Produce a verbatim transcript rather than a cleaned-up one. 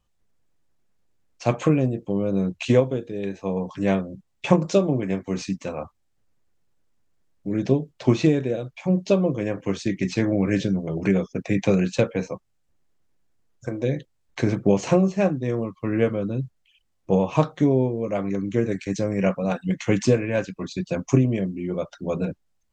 자플랜이 보면은 기업에 대해서 그냥 평점은 그냥 볼 수 있잖아. 우리도 도시에 대한 평점은 그냥 볼 수 있게 제공을 해주는 거야. 우리가 그 데이터를 취합해서. 근데 그 뭐 상세한 내용을 보려면은 뭐 학교랑 연결된 계정이라거나 아니면 결제를 해야지 볼 수 있잖아. 프리미엄 리뷰 같은 거는.